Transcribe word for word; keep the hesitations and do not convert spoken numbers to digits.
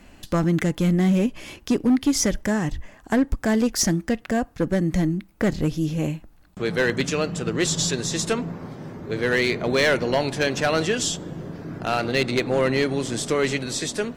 पवन का कहना है कि उनकी सरकार अल्पकालिक संकट का प्रबंधन कर रही है। We're very vigilant to the risks in the system. We're very aware of the long-term challenges and the need to get more renewables and storage into the system.